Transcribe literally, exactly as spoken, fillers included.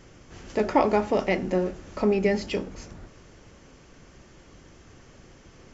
the crowd guffawed at the comedian's jokes